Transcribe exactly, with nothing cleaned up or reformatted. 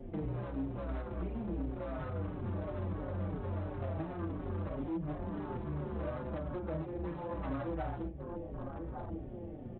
सबसे पहले देखो हमारे राशि